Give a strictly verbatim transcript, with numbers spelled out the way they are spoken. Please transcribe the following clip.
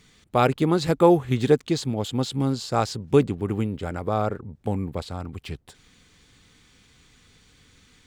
پارکہِ منٛز ہٮ۪کَو ہجرت کِس موسمَس منٛز ساسہٕ بٔدۍ وُڑوٕنۍ جاناوار بۄن وسان وٕچھِتھ۔